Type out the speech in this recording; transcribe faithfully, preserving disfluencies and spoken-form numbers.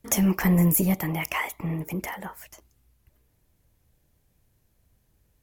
Atem kondensiert an der kalten Winterluft.